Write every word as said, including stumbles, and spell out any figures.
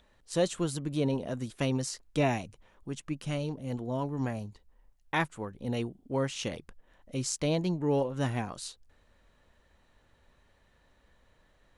Such was the beginning of the famous gag, which became and long remained, afterward in a worse shape, a standing rule of the House.